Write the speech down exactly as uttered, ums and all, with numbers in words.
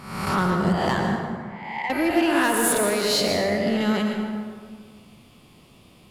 um, with them. Everybody has a story to share, you know, and